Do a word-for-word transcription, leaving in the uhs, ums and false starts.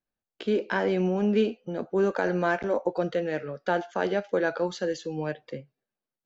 que Ademundi no pudo calmarlo o contenerlo, tal falla fue la causa de su muerte.